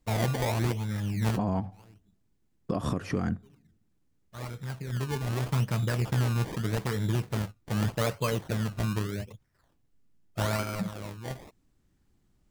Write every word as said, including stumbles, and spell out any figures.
صعبوا عليهم يعني. اه تأخر شوية عنه. اه بس في امبيدد انا مثلا كان بقالي سنة ونص بذاكر امبيدد، كان كان مستواي كويس يعني الحمد لله. ف